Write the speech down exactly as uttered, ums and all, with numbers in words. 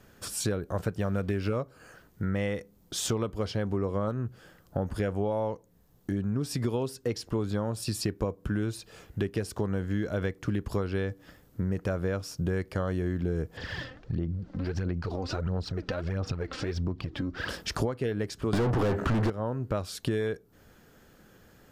En fait, il y en a déjà, mais sur le prochain bull run, on pourrait voir une aussi grosse explosion, si c'est pas plus, de qu'est-ce qu'on a vu avec tous les projets métaverse de quand il y a eu le, les, je veux dire, les grosses annonces métaverse avec Facebook et tout. Je crois que l'explosion pourrait être plus grande parce que